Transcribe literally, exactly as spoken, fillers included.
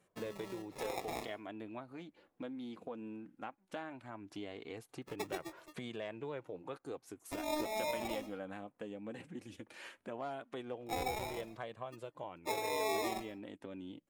เลยไปดูเจอโปรแกรมอันนึงว่าเฮ้ยมันมีคนรับจ้างทำ จี ไอ เอส ที่เป็นแบบฟรีแลนซ์ด้วยผมก็เกือบศึกษาเกือบจะไปเรียนอยู่แล้วนะครับแต่ยังไม่ได้ไปเรียนแต่ว่าไปลงโรงเรียน Python ซะก่อนก็เลยยังไม่ได้เรียนไอ้ตัวนี้